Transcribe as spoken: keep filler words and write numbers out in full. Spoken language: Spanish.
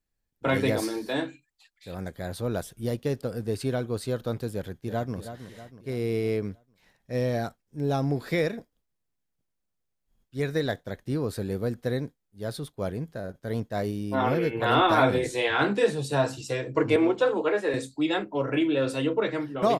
Prácticamente. Ellas se van a quedar solas. Y hay que decir algo cierto antes de retirarnos, que eh, la mujer pierde el atractivo, se le va el tren ya a sus cuarenta, treinta y nueve, cuarenta años. No, desde antes, o sea, si se, porque muchas mujeres se descuidan horrible, o sea, yo por ejemplo, no,